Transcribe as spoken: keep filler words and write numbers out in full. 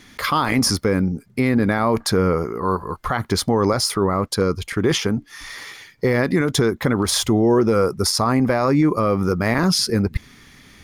kinds has been in and out uh, or, or practiced more or less throughout uh, the tradition. And, you know, to kind of restore the, the sign value of the Mass and the